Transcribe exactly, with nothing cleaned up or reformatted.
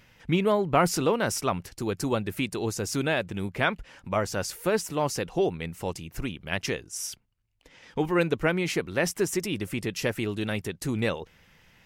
Meanwhile, Barcelona slumped to a two one defeat to Osasuna at the Nou Camp, Barca's first loss at home in forty-three matches. Over in the Premiership, Leicester City defeated Sheffield United two nil.